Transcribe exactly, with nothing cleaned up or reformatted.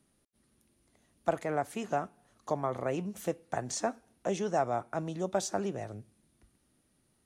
Perquè la figa, com el raïm fet pansa, ajudava a millor passar l'hivern.